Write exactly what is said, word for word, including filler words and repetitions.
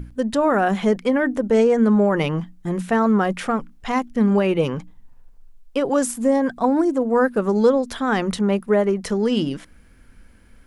The Dora had entered the bay in the morning and found my trunk packed and waiting. It was then only the work of a little time to make ready to leave.